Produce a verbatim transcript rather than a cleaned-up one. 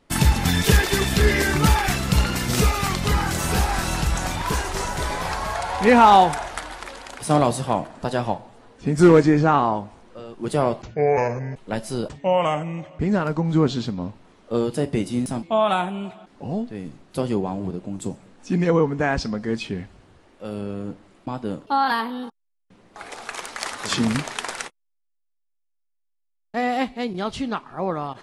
你好，三位老师好，大家好，请自我介绍。呃，我叫来自波兰。平常的工作是什么？呃，在北京上波兰。哦，对，朝九晚五的工作。今天为我们带来什么歌曲？呃，妈的。波兰。请。哎哎哎，你要去哪儿啊？我说。